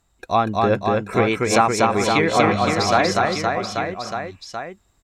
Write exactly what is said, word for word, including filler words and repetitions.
on the create zap zap here on the other side, side, side, side, side.